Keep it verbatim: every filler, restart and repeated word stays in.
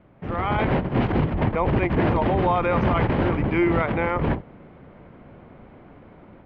Drive. Don't think there's a whole lot else I can really do right now.